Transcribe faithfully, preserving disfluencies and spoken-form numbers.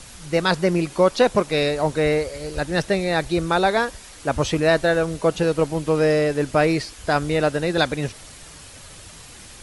de más de mil coches, porque aunque la tienda esté aquí en Málaga, la posibilidad de traer un coche de otro punto de, del país también la tenéis, de la península